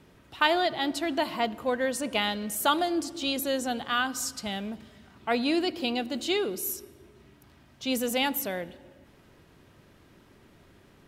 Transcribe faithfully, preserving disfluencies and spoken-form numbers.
Pilate entered the headquarters again, summoned Jesus, and asked him, "Are you the king of the Jews?" Jesus answered,